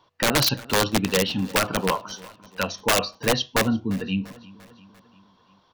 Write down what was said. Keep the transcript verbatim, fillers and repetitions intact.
Cada sector es divideix en quatre blocs, dels quals tres poden contenir un.